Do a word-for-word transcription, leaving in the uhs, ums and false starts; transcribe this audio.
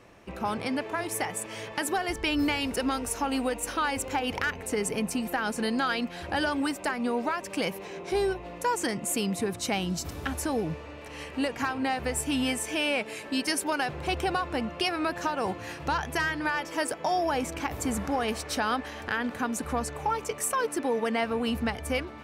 icon in the process, as well as being named amongst Hollywood's highest paid actors in two thousand nine, along with Daniel Radcliffe, who doesn't seem to have changed at all. Look how nervous he is here. You just want to pick him up and give him a cuddle. But Dan Rad has always kept his boyish charm and comes across quite excitable whenever we've met him.